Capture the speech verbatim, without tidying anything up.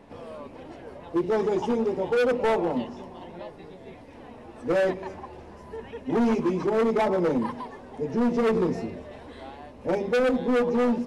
Because I think that of all the programs that we, the Israeli government, the Jewish agency, and very good Jewish